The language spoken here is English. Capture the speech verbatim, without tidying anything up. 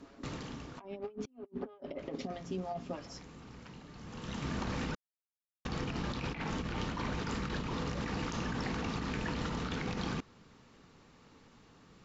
I am meeting Luther at the Clementi Mall first.